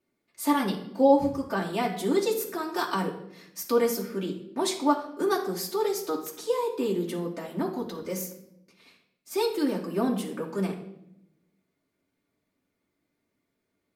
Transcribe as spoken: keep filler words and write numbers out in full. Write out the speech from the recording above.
さらに幸福感や充実感がある、ストレスフリー、もしくはうまくストレスと付き合えている状態のことです。せんきゅうひゃくよんじゅうろくねん、